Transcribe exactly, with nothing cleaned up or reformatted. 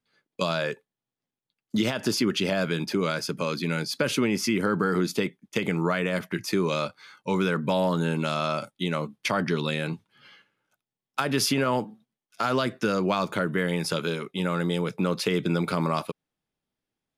but you have to see what you have in Tua, I suppose, you know, especially when you see Herbert, who's take, taken right after Tua over there balling in, uh, you know, Charger land. I just, you know, I like the wild card variants of it, you know what I mean, with no tape and them coming off of